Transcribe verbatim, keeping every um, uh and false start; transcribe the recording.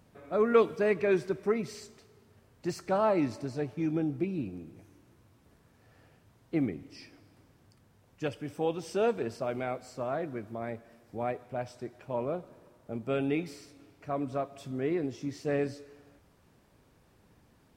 Oh, look, there goes the priest, disguised as a human being. Image. Just before the service, I'm outside with my white plastic collar, and Bernice comes up to me and she says,